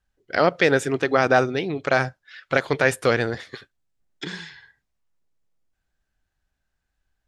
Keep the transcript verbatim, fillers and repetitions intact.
É uma pena você não ter guardado nenhum pra, pra contar a história, né?